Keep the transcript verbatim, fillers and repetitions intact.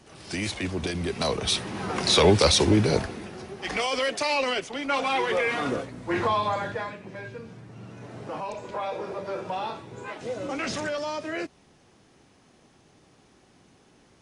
These people didn't get noticed, so that's what we did. Ignore their intolerance. We know why we're here. We call on our county commission to halt the process of this mob. And there's a real author is.